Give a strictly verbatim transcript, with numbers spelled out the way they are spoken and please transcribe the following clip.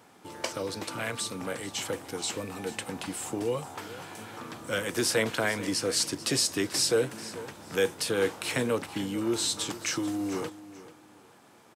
one thousand times, and my age factor is one hundred twenty-four. Uh, at the same time, these are statistics uh, that uh, cannot be used to